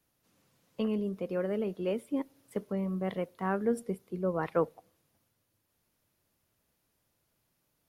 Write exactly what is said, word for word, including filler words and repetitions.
En el interior de la iglesia se pueden ver retablos de estilo barroco.